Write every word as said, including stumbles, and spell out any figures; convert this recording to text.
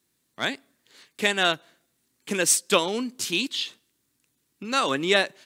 right? Can a, can a stone teach? No, and yet